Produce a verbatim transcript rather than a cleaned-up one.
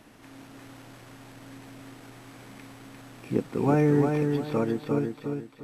Get the wire, solder, solder, solder.